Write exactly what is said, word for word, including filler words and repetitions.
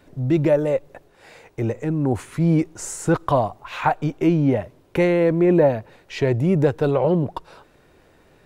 بجلاء إلى أنه في ثقة حقيقية كاملة شديدة العمق